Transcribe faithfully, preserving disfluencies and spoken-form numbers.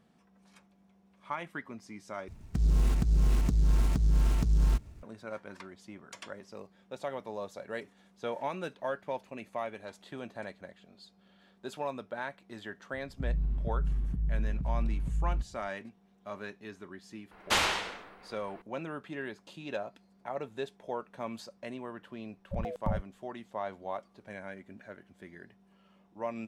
high frequency side set up as a receiver, right? So let's talk about the low side, right? So on the R twelve twenty-five, it has two antenna connections. This one on the back is your transmit port, and then on the front side of it is the receive port. So when the repeater is keyed up, out of this port comes anywhere between twenty-five and forty-five watt, depending on how you can have it configured, run